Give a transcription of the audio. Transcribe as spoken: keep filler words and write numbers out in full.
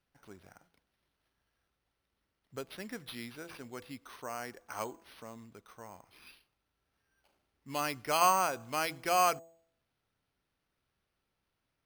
exactly that. But think of Jesus and what he cried out from the cross. My God, my God,